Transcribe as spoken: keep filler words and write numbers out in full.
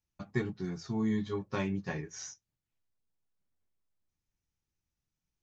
ってるという、そういう状態みたいです。